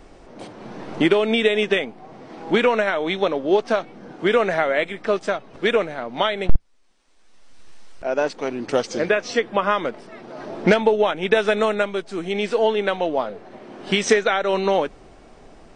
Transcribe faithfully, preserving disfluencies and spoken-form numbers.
You don't need anything. We don't have even water. We don't have agriculture. We don't have mining. Uh, that's quite interesting. And that's Sheikh Mohammed. Number one. He doesn't know number two. He needs only number one. He says, I don't know it.